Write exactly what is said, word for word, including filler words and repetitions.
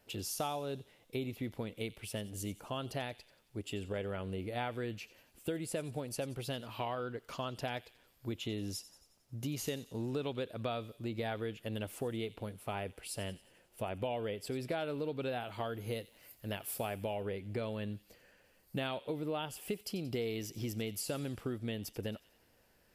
which is solid, eighty-three point eight percent Z contact, which is right around league average, thirty-seven point seven percent hard contact, which is decent, a little bit above league average, and then a forty-eight point five percent fly ball rate. So he's got a little bit of that hard hit and that fly ball rate going. Now, over the last fifteen days, he's made some improvements, but then